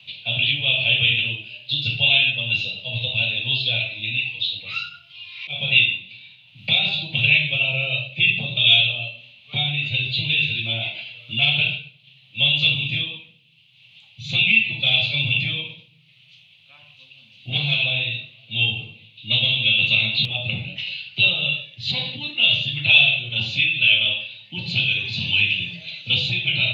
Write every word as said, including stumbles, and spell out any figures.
हाम्रो युवा भाइ बहिनीहरू जुन चाहिँ पलायन बन्दैछ अब तपाईहरुले रोजगार लिने खोज्नुपर्छ। पनि बाँसको भर्याङ बनाएर तिरपल लगाएर पानी छरी चुले छरीमा नाटक मञ्चन हुन्थ्यो, संगीतको कार्यक्रम हुन्थ्यो। उहाँहरूलाई म नमन गर्न चाहन्छु मात्र होइन, तर सम्पूर्ण सिमटा एउटा सेटलाई एउटा उच्च गरेको छ मोहितले र सिमटा